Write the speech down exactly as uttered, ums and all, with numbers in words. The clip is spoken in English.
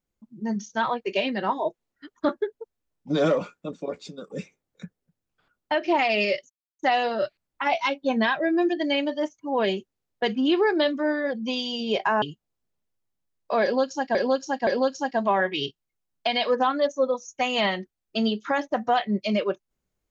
It's not like the game at all. No, unfortunately. Okay, so I, I cannot remember the name of this toy, but do you remember the uh, or it looks like a, it looks like a, it looks like a Barbie, and it was on this little stand, and you pressed a button and it would